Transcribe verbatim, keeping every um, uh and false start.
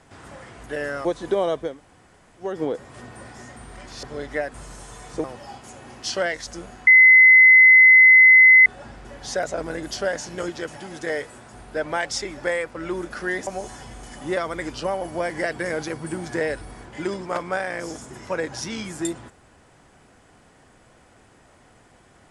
Damn. What you doing up here, man? Working with? We got some um, Traxster. Shouts out my nigga Traxster. You know he just produced that that My Chick Bad for Ludacris. Yeah, my nigga Drama Boy goddamn just produced that Lose My Mind for that Jeezy.